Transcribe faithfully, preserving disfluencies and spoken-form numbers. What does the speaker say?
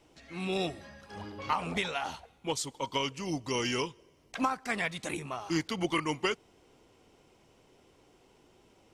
Mu, ambillah. Masuk akal juga ya. Makanya diterima. Itu bukan dompet.